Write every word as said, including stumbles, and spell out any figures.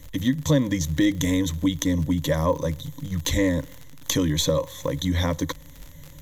if you're playing these big games week in, week out, like you can't kill yourself. Like you have to